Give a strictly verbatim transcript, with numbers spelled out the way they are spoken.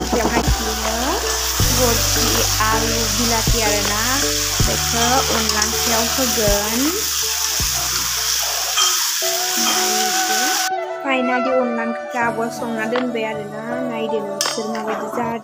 बेवहाय जोङो गरसि आलु बिलाथि आरोना बेखौ अनला ओंख्रियाव होगोन फाइनालि अनला ओंख्रिखौ आब'आ संना दोनबाय आरोना नायदो नोंसोर माबायदि जादों